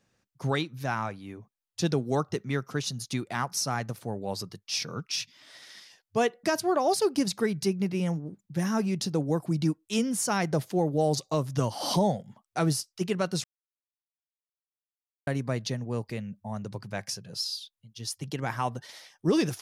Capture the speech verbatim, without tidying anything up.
great value to the work that mere Christians do outside the four walls of the church. But God's word also gives great dignity and value to the work we do inside the four walls of the home. I was thinking about this study by Jen Wilkin on the book of Exodus, and just thinking about how the really the